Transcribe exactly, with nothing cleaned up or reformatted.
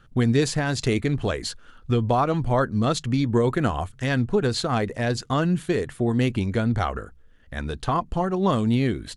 When this has taken place, the bottom part must be broken off and put aside as unfit for making gunpowder, and the top part alone used.